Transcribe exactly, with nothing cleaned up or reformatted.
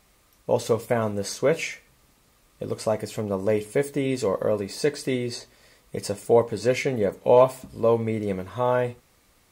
Also found this switch. It looks like it's from the late fifties or early sixties. It's a four position. You have off, low, medium, and high.